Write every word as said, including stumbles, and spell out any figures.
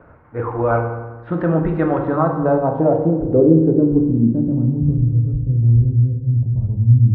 de jugar. Suntem un pic emoționați, dar în același timp dorim să dăm posibilitatea mai multor jucători să evolueze în Cupa României.